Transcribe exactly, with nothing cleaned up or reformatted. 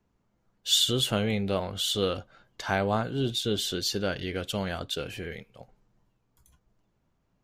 实存运动是台湾日治时期的一个重要哲学运动。